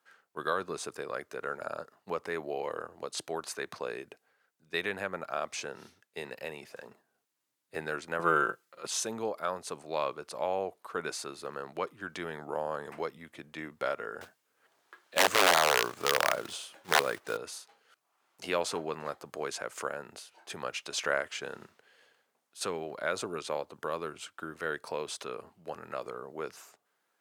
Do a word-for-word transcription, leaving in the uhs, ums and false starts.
regardless if they liked it or not, what they wore, what sports they played. They didn't have an option in anything. And there's never a single ounce of love. It's all criticism and what you're doing wrong and what you could do better. Every hour of their lives were like this. He also wouldn't let the boys have friends. Too much distraction. So as a result, the brothers grew very close to one another with